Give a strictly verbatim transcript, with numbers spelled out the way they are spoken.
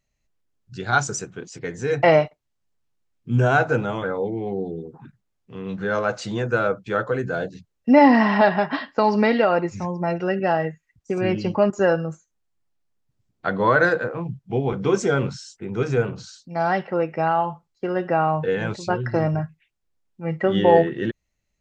De raça, você, você quer dizer? É. Nada, não. É o, um vira-latinha da pior qualidade. São os melhores, são os mais legais. Que bonitinho. Sim. Quantos anos? Agora, oh, boa, doze anos. Tem doze anos. Ai, que legal, que legal. É um Muito senhorzinho. bacana. Muito E bom. ele